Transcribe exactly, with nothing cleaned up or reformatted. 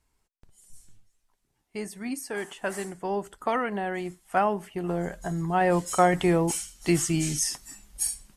His research has involved coronary, valvular and myocardial disease.